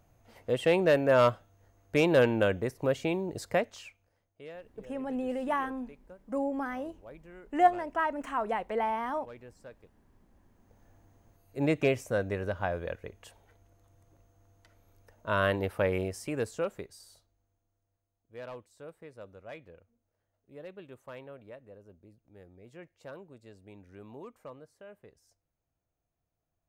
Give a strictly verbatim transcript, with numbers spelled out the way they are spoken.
We are showing the uh, pin and uh, disk machine sketch. พิมพ์วันนี้หรือยังรู้ไหมเรื่องนั้นกลายเป็นข่าวใหญ่ไปแล้ว indicates that there is a high wear rate, and if I see the surface, wear out surface of the rider, we are able to find out yeah there is a big major chunk which has been removed from the surface.